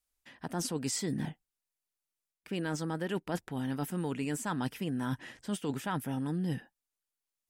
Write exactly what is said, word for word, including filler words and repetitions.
att han såg i syner. Kvinnan som hade ropat på henne var förmodligen samma kvinna som stod framför honom nu.